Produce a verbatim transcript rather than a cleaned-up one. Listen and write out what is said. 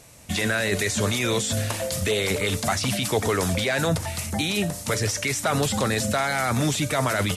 llena de, de sonidos del Pacífico colombiano, y pues es que estamos con esta música maravillosa